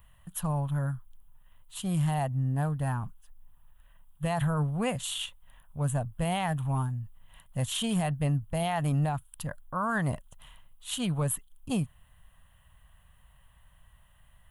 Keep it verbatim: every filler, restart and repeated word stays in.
told her she had no doubt that her wish was a bad one, that she had been bad enough to earn it. She was equal